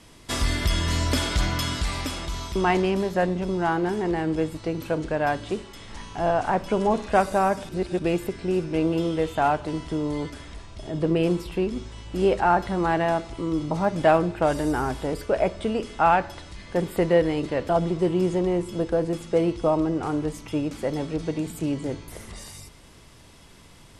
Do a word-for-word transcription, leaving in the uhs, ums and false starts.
My name is Anjum Rana and I am visiting from Karachi. Uh, I promote truck art, which is basically bringing this art into the mainstream. ये art हमारा बहुत down trodden art है, इसको actually art consider नहीं करता. Probably the reason is because it's very common on the streets and everybody sees it.